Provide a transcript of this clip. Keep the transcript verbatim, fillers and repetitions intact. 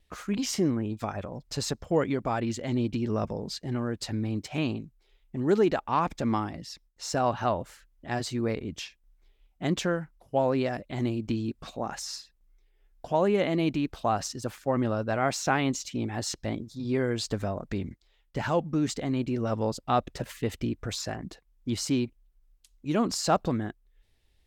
increasingly vital to support your body's N A D levels in order to maintain and really to optimize cell health as you age. Enter Qualia N A D Plus. Qualia N A D Plus is a formula that our science team has spent years developing to help boost N A D levels up to fifty percent. You see, you don't supplement